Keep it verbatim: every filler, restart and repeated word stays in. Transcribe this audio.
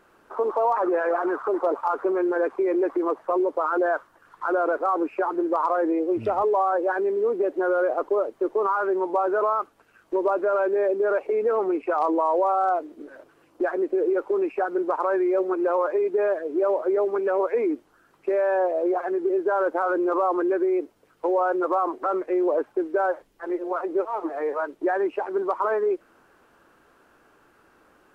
سلطة واحدة، يعني السلطة الحاكمة الملكية التي متسلطة على على رقاب الشعب البحريني، وإن شاء الله يعني من وجهة نظري تكون هذه مبادرة مبادرة لرحيلهم إن شاء الله، ويعني يكون الشعب البحريني يوم له عيد يوم له عيد ك يعني بإزالة هذا النظام الذي هو نظام قمعي واستبداد يعني واجرامي ايضا، يعني الشعب البحريني